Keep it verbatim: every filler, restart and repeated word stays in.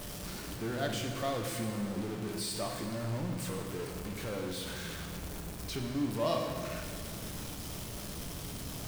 they're actually probably feeling a little bit stuck in their home for a bit, because to move up,